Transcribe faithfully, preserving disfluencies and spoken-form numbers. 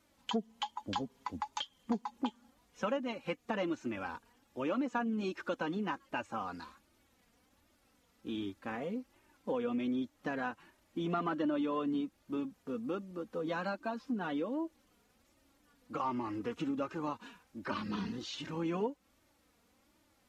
それでへったれ娘はお嫁さんに行くことになったそうな。いいかい、お嫁に行ったら今までのようにブッブブッブとやらかすなよ。我慢できるだけは我慢しろよ。